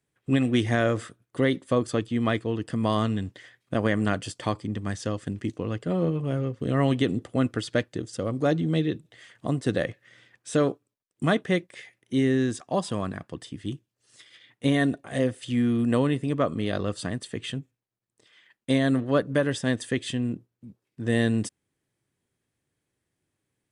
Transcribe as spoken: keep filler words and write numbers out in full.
when we have great folks like you, Michael, to come on, and that way I'm not just talking to myself and people are like, oh, well, we're only getting one perspective. So I'm glad you made it on today. So my pick is also on Apple T V. And if you know anything about me, I love science fiction. And what better science fiction than